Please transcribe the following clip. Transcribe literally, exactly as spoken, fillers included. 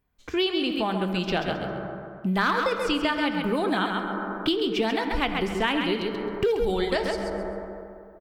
extremely fond of each other. Now that Sita had grown up, King Janak had decided to hold a